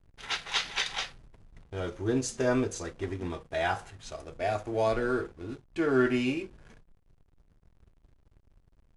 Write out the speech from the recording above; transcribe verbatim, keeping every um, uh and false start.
And I've rinsed them. It's like giving them a bath. You saw the bath water. It was dirty.